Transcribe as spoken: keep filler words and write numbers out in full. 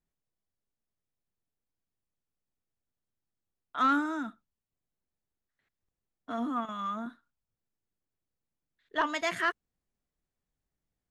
อ๋ออ๋อเราไม่ได้ค่า